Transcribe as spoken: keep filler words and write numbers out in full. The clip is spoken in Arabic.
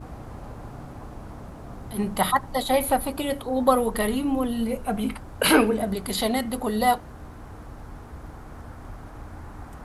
انت حتى شايفة فكرة اوبر وكريم والابليك والابليكيشنات دي كلها